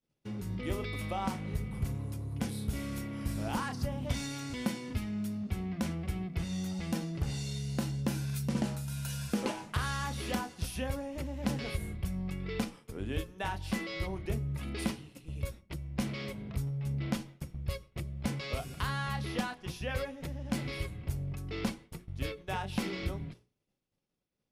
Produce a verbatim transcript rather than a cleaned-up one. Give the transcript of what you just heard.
You're a fire cruise, I say. I shot the sheriff, did not shoot no deputy. I shot the sheriff, did not shoot no